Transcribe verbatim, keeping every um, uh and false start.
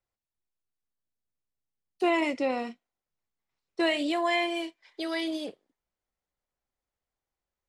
对对，对，因为因为你